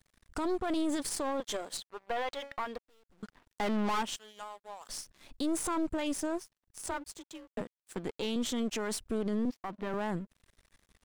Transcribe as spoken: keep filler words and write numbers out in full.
Companies of soldiers were billeted on the paper, and martial law was, in some places, substituted for the ancient jurisprudence of the realm.